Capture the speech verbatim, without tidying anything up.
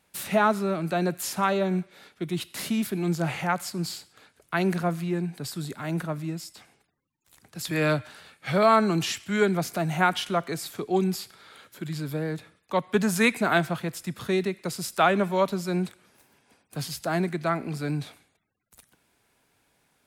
Verse und deine Zeilen wirklich tief in unser Herz uns eingravieren, dass du sie eingravierst, dass wir hören und spüren, was dein Herzschlag ist für uns, für diese Welt. Gott, bitte segne einfach jetzt die Predigt, dass es deine Worte sind, dass es deine Gedanken sind.